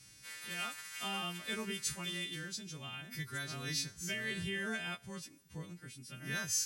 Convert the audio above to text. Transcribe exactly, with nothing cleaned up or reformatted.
Yeah, um, it'll be twenty-eight years in July. Congratulations. Um, married here at Port Portland Christian Center. Yes.